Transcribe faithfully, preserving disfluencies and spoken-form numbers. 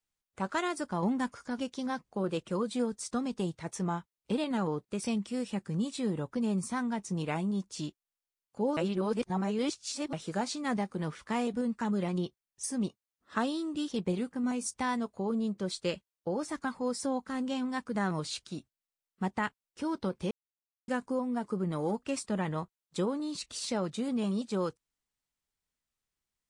宝塚音楽歌劇学校で教授を務めていた妻、エレナを追ってせんきゅうひゃくにじゅうろくねんさんがつに来日。高愛楼で生有七瀬は東灘区の深江文化村に住み、ハインリヒ・ベルクマイスターの後任として大阪放送管弦楽団を指揮。また、京都帝楽音楽部のオーケストラの常任指揮者をじゅうねん以上